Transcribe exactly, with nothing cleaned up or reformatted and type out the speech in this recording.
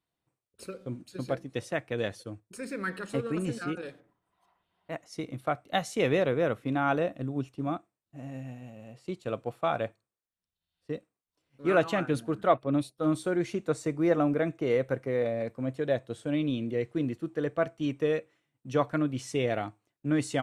Sì, Son, sì, son sì. partite secche adesso. Sì, sì, manca E solo la quindi sì, finale. eh sì, infatti, eh sì, è vero, è vero, finale, è l'ultima. Eh, sì, ce la può fare. Sì. Io No, la no, Champions eh, purtroppo non, sto- non sono riuscito a seguirla un granché perché, come ti ho detto, sono in India e quindi tutte le partite giocano di sera. Noi siamo